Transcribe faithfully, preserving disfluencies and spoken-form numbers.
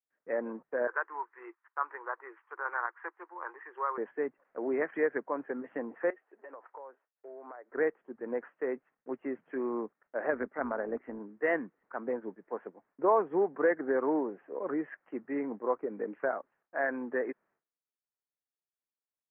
And uh, that will be something that is totally unacceptable, and this is why we have said we have to have a confirmation first, then of course we'll migrate to the next stage, which is to uh, have a primary election. Then campaigns will be possible. Those who break the rules risk being broken themselves, and uh, it's